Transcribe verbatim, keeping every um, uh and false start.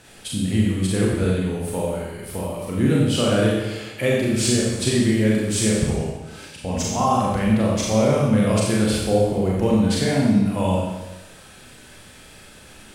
sådan helt ude i stavepladeniveau for, for, for lytterne, så er det alt det, du ser på tv, alt det, du ser på sponsorater, bander og trøjer, men også det, der foregår i bunden af skærmen, og